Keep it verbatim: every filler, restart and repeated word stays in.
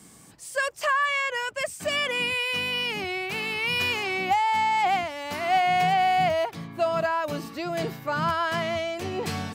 So tired of the city, yeah. Thought I was doing fine.